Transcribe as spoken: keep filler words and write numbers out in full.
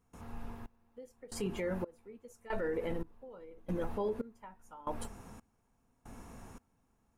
This procedure was rediscovered and employed in the Holden Taxol tool.